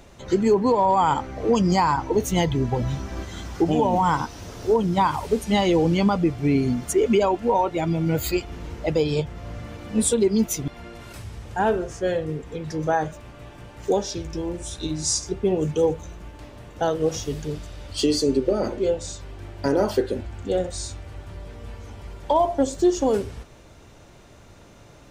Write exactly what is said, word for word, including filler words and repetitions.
Ebi obi o a wonya obetimi ade oboni. Obi o a wonya obetimi aye oniema bebre. Ti bia obi o de amemrefe ebeye. Nso le meeting. I have a friend in Dubai. What she does is sleeping with dog. That's what she do. She's in Dubai? Yes. An African? Yes. Oh, prostitution.